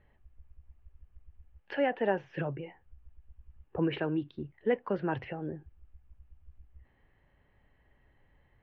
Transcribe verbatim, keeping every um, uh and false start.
Co ja teraz zrobię? Pomyślał Miki, lekko zmartwiony.